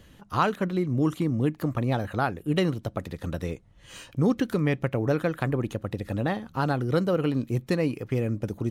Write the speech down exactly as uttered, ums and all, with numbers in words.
ஆழ்கடலில் மூழ்கி மீட்கும் பணியாளர்களால் இடைநிறுத்தப்பட்டிருக்கின்றது. நூற்றுக்கும் மேற்பட்ட உடல்கள் கண்டுபிடிக்கப்பட்டிருக்கின்றன. ஆனால் இறந்தவர்களின் எத்தனை பேர் என்பது குறித்து